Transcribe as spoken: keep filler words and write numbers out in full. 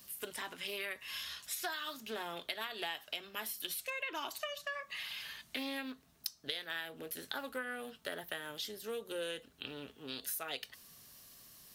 some type of hair. So I was blown, and I left, and my sister skirted off, skirt, skirt. And then I went to this other girl that I found. She was real good. Mm-hmm. Psych.